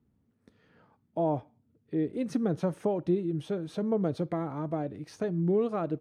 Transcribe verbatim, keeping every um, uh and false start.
Og øh, indtil man så får det, jamen, så, så må man så bare arbejde ekstremt målrettet